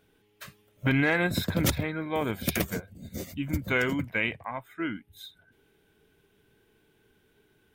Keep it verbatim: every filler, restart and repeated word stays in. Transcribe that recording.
Bananas contain a lot of sugar, even though they are fruits.